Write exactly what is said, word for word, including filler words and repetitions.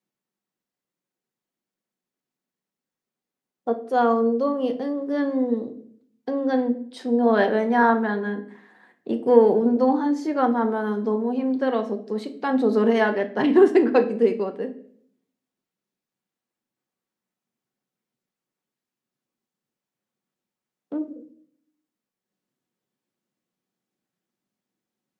맞아. 운동이 은근, 은근 중요해. 왜냐하면은, 이거 운동 한 시간 하면은 너무 힘들어서 또 식단 조절해야겠다, 이런 생각이 들거든. 응,